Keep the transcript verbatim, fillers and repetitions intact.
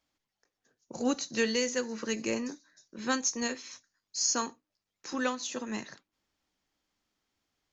Route de Leyzerouvreguen, vingt-neuf, cent Poulan-sur-Mer